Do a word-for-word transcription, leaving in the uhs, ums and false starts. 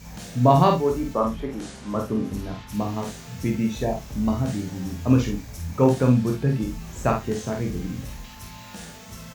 ꯃꯍꯥꯕꯣꯙꯤ ꯕꯪꯁꯒꯤ ꯃꯇꯨꯡ ꯏꯟꯅ ꯃꯍꯥꯛ ꯕꯤꯗꯤꯁꯥ ꯃꯍꯥꯗꯦꯕꯤꯅꯤ ꯑꯃꯁꯨꯡ ꯒꯧꯇꯝ ꯕꯨꯗꯙꯒꯤ ꯁꯥꯀ꯭ꯌ ꯁꯥꯒꯩꯗꯒꯤꯅꯤ꯫